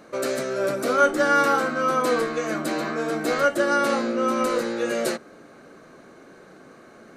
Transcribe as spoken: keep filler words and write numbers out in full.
Let her down again, won't let her down again.